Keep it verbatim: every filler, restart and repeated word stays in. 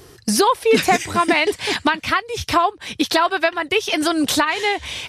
So viel Temperament, man kann dich kaum, ich glaube, wenn man dich in so eine kleine